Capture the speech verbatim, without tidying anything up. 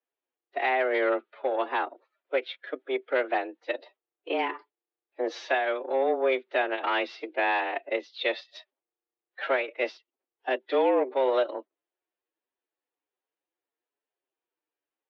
the area of poor health, which could be prevented. Yeah. And so all we've done at Icy Bear is just create this adorable little